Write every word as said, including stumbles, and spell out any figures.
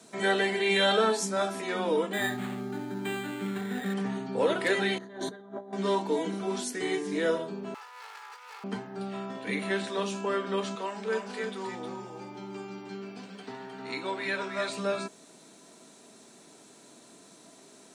de alegría las naciones, porque riges el mundo con justicia, riges los pueblos con rectitud y gobiernas las